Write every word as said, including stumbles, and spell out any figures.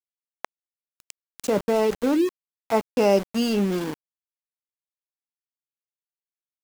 تبادل أكاديمي